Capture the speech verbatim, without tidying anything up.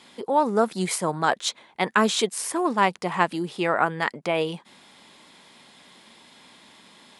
We all love you so much, and I should so like to have you here on that day.